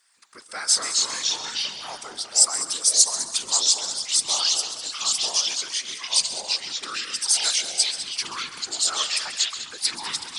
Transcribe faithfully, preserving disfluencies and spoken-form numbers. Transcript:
With vast fascination, authors, scientists, scientists, spies, and hostage negotiators during these discussions, jury rules out tactically that